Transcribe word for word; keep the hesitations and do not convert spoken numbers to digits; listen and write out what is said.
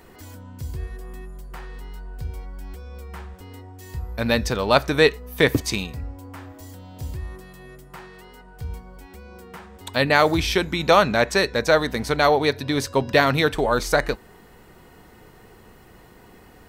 And then to the left of it, fifteen. And now we should be done. That's it. That's everything. So now what we have to do is go down here to our second.